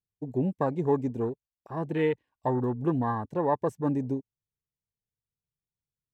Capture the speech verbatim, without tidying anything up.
ಗುಂಪಾಗಿ ಹೋಗಿದ್ರು, ಆದ್ರೆ ಅವ್ಳೊಬ್ಳು ಮಾತ್ರ ವಾಪಸ್ ಬಂದಿದ್ದು.